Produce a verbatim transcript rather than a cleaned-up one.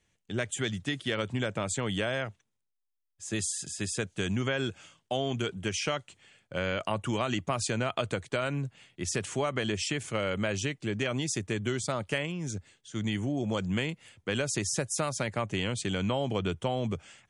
l'actualité qui a retenu l'attention hier, c'est, c'est cette nouvelle onde de choc euh, entourant les pensionnats autochtones. Et cette fois, ben, le chiffre euh, magique, le dernier, c'était deux cent quinze, souvenez-vous, au mois de mai. Ben là, c'est sept cent cinquante et un. C'est le nombre de tombes